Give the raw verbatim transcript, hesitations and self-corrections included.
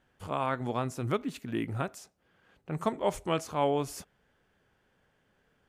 fragen, woran es dann wirklich gelegen hat, dann kommt oftmals raus,